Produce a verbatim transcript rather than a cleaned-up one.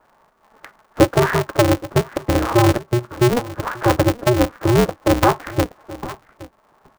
C'est caractéristique de rendre utile pour fabriquer des sondes et batteries.